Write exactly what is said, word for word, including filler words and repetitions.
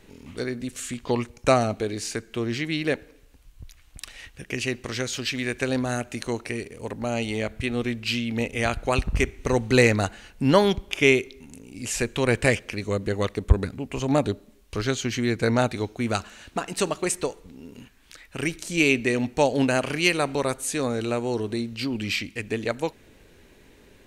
delle difficoltà per il settore civile, perché c'è il processo civile telematico che ormai è a pieno regime e ha qualche problema, non che il settore tecnico abbia qualche problema, tutto sommato il processo civile telematico qui va, ma insomma questo richiede un po' una rielaborazione del lavoro dei giudici e degli avvocati